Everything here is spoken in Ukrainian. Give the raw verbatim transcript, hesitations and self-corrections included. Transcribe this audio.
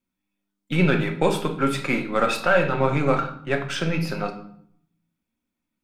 Іноді поступ людський виростає на могилах, як пшениця на